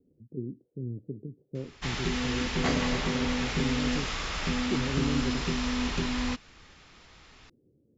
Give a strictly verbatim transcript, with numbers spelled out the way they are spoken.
beats and for big sets and big sets and you know, remember